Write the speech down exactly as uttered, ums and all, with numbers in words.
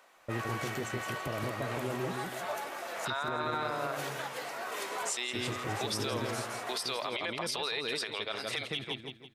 Para no pagar la luz. Ah, sí, justo, justo. A mí me pasó, de hecho, se colgaron de mí.